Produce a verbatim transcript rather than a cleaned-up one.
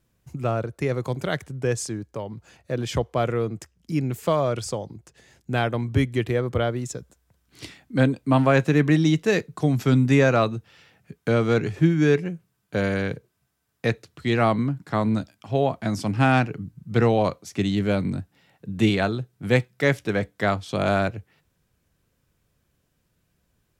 tv-kontrakt dessutom, eller shoppar runt inför sånt när de bygger tv på det här viset. Men man vet att det blir lite konfunderad över hur eh, ett program kan ha en sån här bra skriven del. Vecka efter vecka så är